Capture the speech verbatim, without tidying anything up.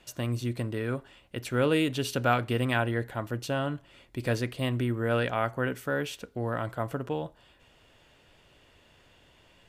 things you can do. It's really just about getting out of your comfort zone, because it can be really awkward at first or uncomfortable.